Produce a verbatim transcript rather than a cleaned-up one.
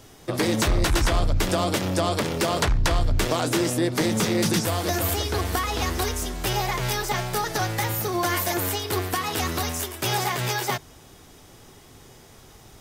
Repetido, joga, joga, joga, joga, joga. Faz isso repetido, joga. Dancei no baile a noite inteira, eu já tô toda suada. Dancei no baile a noite inteira, eu já